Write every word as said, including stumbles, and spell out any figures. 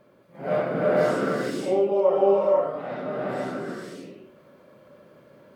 Have mercy. O Lord, have mercy.